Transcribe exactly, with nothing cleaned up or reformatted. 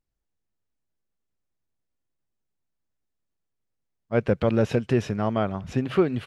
Ouais, t'as peur de la saleté, c'est normal, hein. C'est une fois, une,